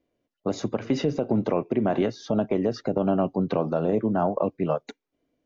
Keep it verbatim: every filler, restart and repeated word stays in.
Les superfícies de control primàries són aquelles que donen el control de l'aeronau al pilot.